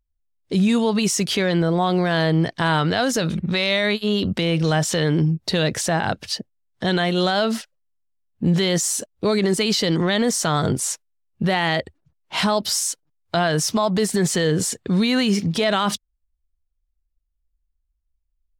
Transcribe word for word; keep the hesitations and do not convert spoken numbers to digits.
you will be secure in the long run. Um, that was a very big lesson to accept. And I love this organization, Renaissance, that helps uh, small businesses really get off